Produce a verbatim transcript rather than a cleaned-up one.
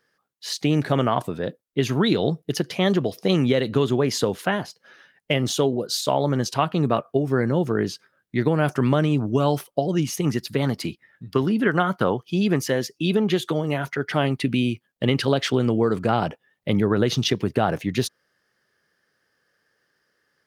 steam coming off of it is real. It's a tangible thing, yet it goes away so fast. And so what Solomon is talking about over and over is you're going after money, wealth, all these things. It's vanity. Mm-hmm. Believe it or not, though, he even says, even just going after trying to be an intellectual in the Word of God and your relationship with God, if you're just